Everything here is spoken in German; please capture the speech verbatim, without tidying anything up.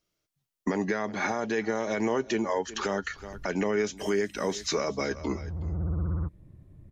Man gab Hardegger erneut den Auftrag, ein neues Projekt auszuarbeiten.